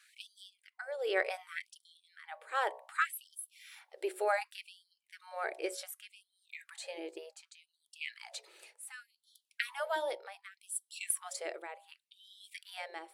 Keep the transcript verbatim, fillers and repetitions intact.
earlier in that you know, pro- process before giving the more, it's just giving the opportunity to do more damage. So I know while it might not be possible to eradicate all the E M F